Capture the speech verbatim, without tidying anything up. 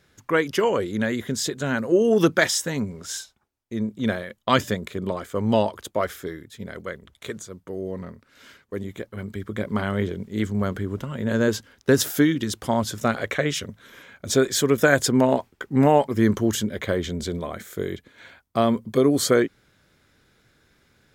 great joy. You know, you can sit down. All the best things in, you know, I think in life are marked by food. You know, when kids are born and when you get when people get married and even when people die. You know, there's there's food is part of that occasion, and so it's sort of there to mark mark the important occasions in life. Food, um, but also